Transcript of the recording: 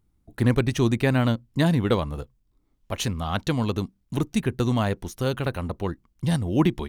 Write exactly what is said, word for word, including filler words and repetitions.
ബുക്കിനെപ്പറ്റി ചോദിക്കാനാണ് ഞാൻ ഇവിടെ വന്നത്, പക്ഷേ നാറ്റമുള്ളതും വൃത്തികെട്ടതുമായ പുസ്തകക്കട കണ്ടപ്പോൾ ഞാൻ ഓടിപ്പോയി.